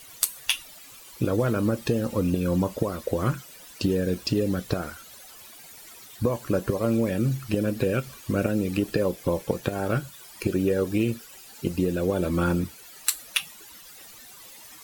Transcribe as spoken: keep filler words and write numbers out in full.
Lawala matin olingo makwakwa, tiere tie matar. Bok la tuak ang'wen gin adek marangi gi te opok otara kirieogi idie lawala man.